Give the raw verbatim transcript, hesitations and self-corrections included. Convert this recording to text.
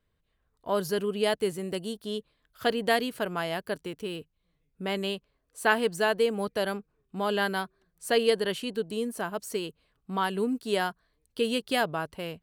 اور ضروریات زندگی کی خریداری فرمایا کرتے تھے میں نے صاحبزادے محترم مولانا سید رشید الدین صاحب سے معلوم کیا کہ یہ کیا بات ہے۔